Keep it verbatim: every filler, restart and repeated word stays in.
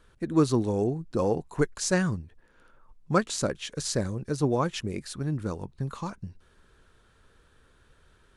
It was a low, dull, quick sound, much such a sound as a watch makes when enveloped in cotton.